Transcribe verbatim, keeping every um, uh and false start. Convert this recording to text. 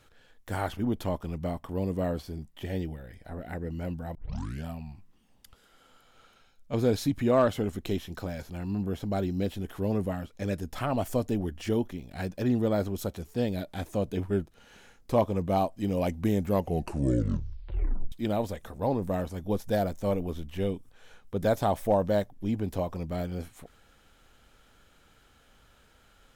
gosh, we were talking about coronavirus in January. I, I remember I, um, I was at a C P R certification class, and I remember somebody mentioned the coronavirus, and at the time I thought they were joking. I, I didn't realize it was such a thing. I, I thought they were talking about, you know, like being drunk on corona. You know, I was like, coronavirus, like, what's that? I thought it was a joke. But that's how far back we've been talking about it.